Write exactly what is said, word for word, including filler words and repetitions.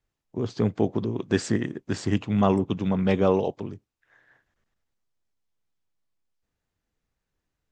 Gostei um pouco do- desse, desse ritmo maluco de uma megalópole.